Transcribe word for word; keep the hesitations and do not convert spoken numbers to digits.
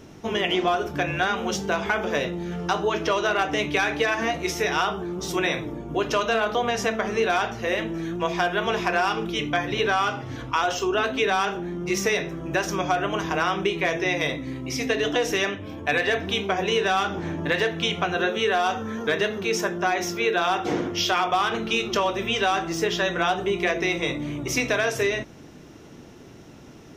में इबादत करना मुस्तहब है। अब वो चौदह रातें क्या क्या है इसे आप सुने। वो चौदह रातों में से पहली रात है मुहर्रमुल हराम की पहली रात, आशूरा की रात, जिसे दस मुहर्रमुल हराम भी कहते हैं। इसी तरीके से रजब की पहली रात, रजब की पंद्रहवीं रात, रजब की सत्ताईसवीं रात, शाबान की चौदहवीं रात जिसे शब रात भी कहते हैं। इसी तरह से